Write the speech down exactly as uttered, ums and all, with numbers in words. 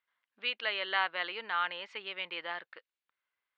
வீட்ல எல்லா வேலையும் நானே செய்ய வேண்டியதா இருக்கு.